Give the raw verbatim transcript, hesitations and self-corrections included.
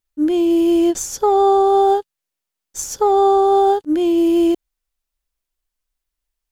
mi, sol, sol, mi.